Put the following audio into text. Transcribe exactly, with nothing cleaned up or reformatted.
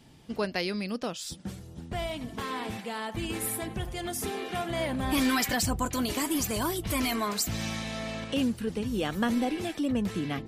cincuenta y un minutos. Ven a Gadis, el precio no es un problema. En nuestras oportunidades de hoy tenemos... En frutería, mandarina clementina,